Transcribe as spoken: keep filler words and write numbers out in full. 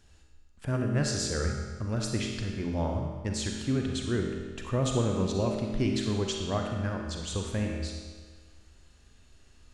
found it necessary, unless they should take a long and circuitous route, to cross one of those lofty peaks for which the Rocky Mountains are so famous.